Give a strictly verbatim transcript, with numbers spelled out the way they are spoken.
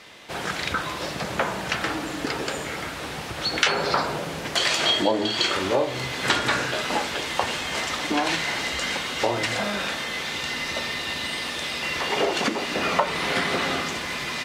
Morgen. Hallo. Morgen. Morgen.